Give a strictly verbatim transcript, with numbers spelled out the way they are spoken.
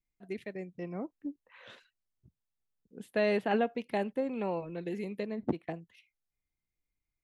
diferente, ¿no? Ustedes a lo picante no, no le sienten el picante.